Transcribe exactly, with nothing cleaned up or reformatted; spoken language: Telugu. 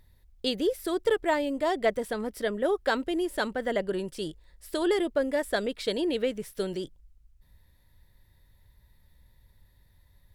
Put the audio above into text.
ఇది సూత్రప్రాయంగా గత సంవత్సరంలో కంపెనీ సంపదల గురించి స్థూలరూపంగా సమీక్షని నివేదిస్తుంది.